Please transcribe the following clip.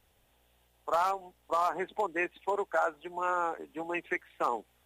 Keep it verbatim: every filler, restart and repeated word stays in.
para responder se for o caso de uma, de uma infecção.